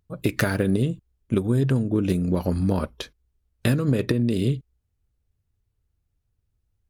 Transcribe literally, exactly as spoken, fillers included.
I kare ni luwe dong guling woko mot. En omedde ni